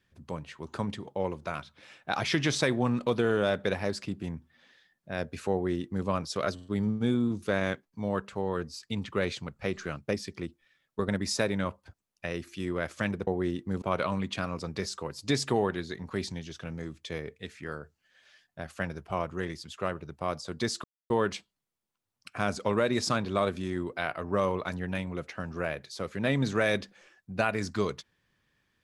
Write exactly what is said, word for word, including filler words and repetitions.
bunch. We'll come to all of that. Uh, I should just say one other uh, bit of housekeeping uh, before we move on. So as we move uh, more towards integration with Patreon, basically, we're going to be setting up a few uh, friend of the, before we move on to only channels on Discord. So Discord is increasingly just going to move to, if you're a friend of the pod, really subscriber to the pod. So Discord has already assigned a lot of you uh, a role, and your name will have turned red. So if your name is red, that is good.